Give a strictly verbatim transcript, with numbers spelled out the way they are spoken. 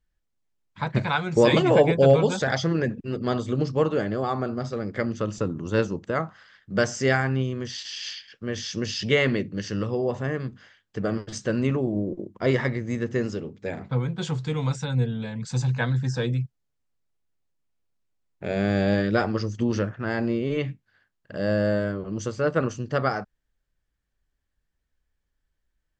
حتى كان عامل والله صعيدي، هو فاكر انت هو الدور بص، ده؟ عشان ما ن- ما نظلموش برضو، يعني هو عمل مثلا كام مسلسل لزاز وبتاع، بس يعني مش مش مش جامد، مش اللي هو فاهم تبقى مستني له اي حاجه جديده تنزل وبتاع. طب انت شفت له مثلا المسلسل اللي كان عامل فيه صعيدي؟ آه لا ما شفتوش، احنا يعني ايه، آه المسلسلات انا مش متابع